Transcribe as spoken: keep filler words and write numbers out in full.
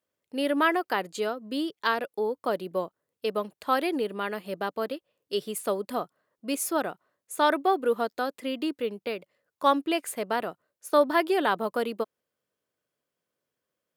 ନିର୍ମାଣ କାର୍ଯ୍ୟ ବି.ଆର୍.ଓ. କରିବ ଏବଂ ଥରେ ନିର୍ମାଣ ହେବା ପରେ ଏହି ସୌଧ ବିଶ୍ୱର ସର୍ବବୃହତ ଥ୍ରୀ ଡି ପ୍ରିଣ୍ଟେଡ କମ୍ପ୍ଲେକ୍ସ ହେବାର ସୌଭାଗ୍ୟ ଲାଭ କରିବ ।